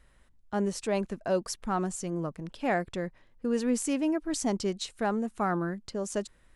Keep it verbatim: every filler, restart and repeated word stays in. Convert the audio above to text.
on the strength of Oak's promising look and character, who was receiving a percentage from the farmer till such